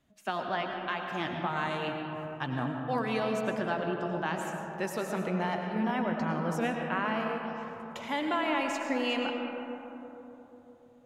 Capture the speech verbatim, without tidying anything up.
felt like I can't buy, I don't know, Oreos because I would eat the whole bag. This was something that you and I worked on, Elizabeth. I can buy ice cream.